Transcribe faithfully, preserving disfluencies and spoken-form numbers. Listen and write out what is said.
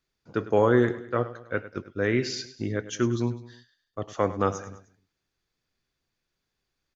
The boy dug at the place he had chosen, but found nothing.